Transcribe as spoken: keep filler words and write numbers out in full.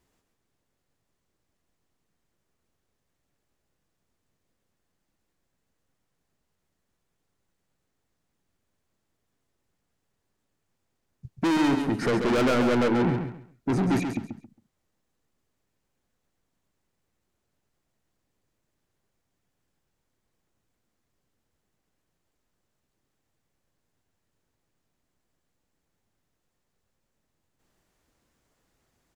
Sí, sí, exacto, ya la, ya la vi. Sí, sí, sí, sí, sí.